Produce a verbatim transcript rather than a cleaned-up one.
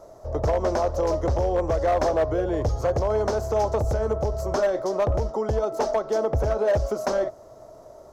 bekommen hatte und geboren war Governor Billy. Seit neuem lässt er auch das Zähneputzen weg und hat Mundgulli, als ob er gerne Pferdeäpfel snackt.